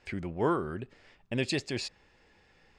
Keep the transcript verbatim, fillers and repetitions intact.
through the word. And there's just, there's